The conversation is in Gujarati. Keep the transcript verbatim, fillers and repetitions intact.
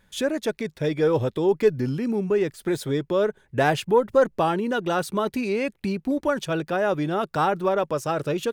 આશ્ચર્યચકિત થઈ ગયો હતો કે દિલ્હી મુંબઈ એક્સપ્રેસ વે પર ડેશબોર્ડ પર પાણીના ગ્લાસમાંથી એક ટીપું પણ છલકાયા વિના કાર દ્વારા પસાર થઈ શકે!